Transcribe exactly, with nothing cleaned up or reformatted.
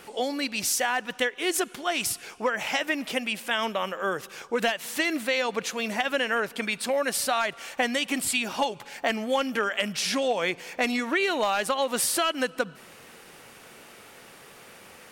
only be sad, but there is a place where heaven can be found on earth, where that thin veil between heaven and earth can be torn aside and they can see hope and wonder and joy. And you realize all of a sudden that the